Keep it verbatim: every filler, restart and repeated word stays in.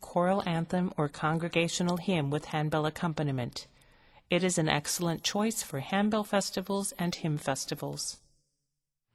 choral anthem or congregational hymn with handbell accompaniment. It is an excellent choice for handbell festivals and hymn festivals.